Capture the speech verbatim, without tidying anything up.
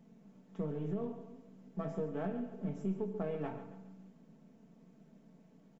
chorizo, masoor dal, and seafood paella.